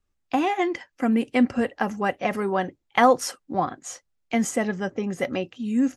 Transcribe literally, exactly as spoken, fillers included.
and from the input of what everyone else wants instead of the things that make you